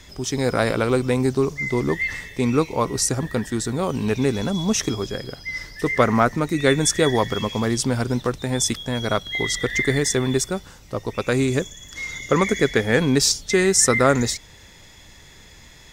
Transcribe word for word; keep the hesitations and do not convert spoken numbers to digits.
पूछेंगे, राय अलग अलग देंगे दो दो लोग तीन लोग, और उससे हम कंफ्यूज होंगे और निर्णय लेना मुश्किल हो जाएगा। तो परमात्मा की गाइडेंस क्या है, वो आप ब्रह्मा कुमारीज में हर दिन पढ़ते हैं, सीखते हैं। अगर आप कोर्स कर चुके हैं सेवन डेज़ का तो आपको पता ही है। परमात्मा कहते हैं निश्चय सदा निश्चय